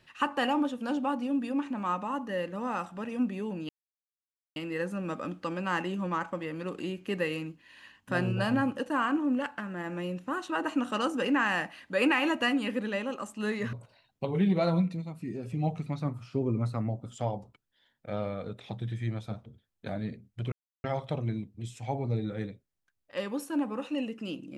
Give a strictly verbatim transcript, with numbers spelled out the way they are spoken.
حتى لو ما شفناش بعض يوم بيوم احنا مع بعض، اللي هو اخبار يوم بيوم يعني، لازم ابقى مطمنة عليهم، عارفة بيعملوا ايه كده يعني. ايوه فان ده انا حقيقي. انقطع عنهم لا، ما, ما ينفعش بقى، ده احنا خلاص بقينا ع- بقينا عيلة تانية غير العيلة الأصلية. بالظبط. طب قولي لي بقى، لو انت مثلا في في موقف مثلا في الشغل، مثلا موقف صعب آه، اتحطيتي فيه مثلا، يعني بتروحي اكتر لل- للصحاب ولا للعيله؟ آه، بص انا بروح للاتنين